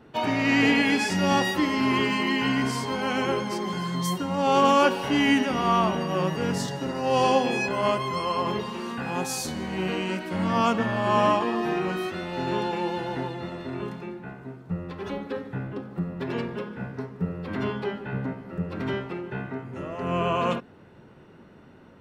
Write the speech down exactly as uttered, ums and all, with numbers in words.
Τις αφήσεις στα χιλιάδες χρώματα, ας ήταν άδρεφο.